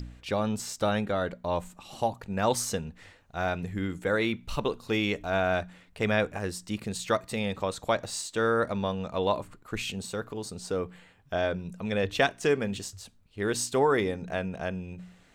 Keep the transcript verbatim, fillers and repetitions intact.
Jon Steingard of Hawk Nelson, um, who very publicly uh, came out as deconstructing and caused quite a stir among a lot of Christian circles. And so um, I'm going to chat to him and just hear his story and, and, and